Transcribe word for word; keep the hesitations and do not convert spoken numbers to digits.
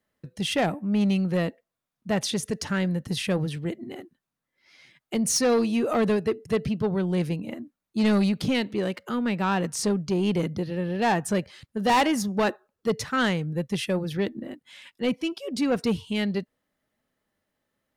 the show, meaning that that's just the time that the show was written in. And so you are the, the that people were living in. You know, you can't be like, oh my God, it's so dated. Da, da, da, da. It's like, that is what the time that the show was written in. And I think you do have to hand it